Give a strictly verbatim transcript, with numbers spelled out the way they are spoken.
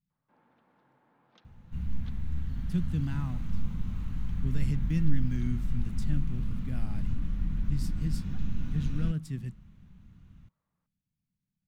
took them out. Well, they had been removed from the temple of God. His, his, his relative had